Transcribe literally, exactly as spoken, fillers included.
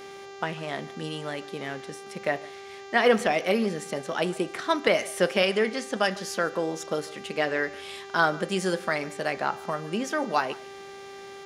by hand, meaning like, you know, just take a, no, I'm sorry, I didn't use a stencil, I use a compass, okay? They're just a bunch of circles closer together, um, but these are the frames that I got for them. These are white.